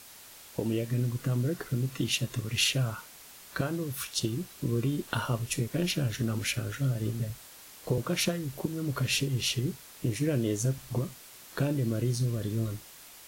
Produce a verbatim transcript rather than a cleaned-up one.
Omuyaga nigutambura kilomita ishatu buri shaaha kandi obufuki buri aha bucweka nshanju na mushanju haringayo. Kwonka shaaha ikumi omu kasheeshe enjura neeza kugwa kandi emare eizooba ryona.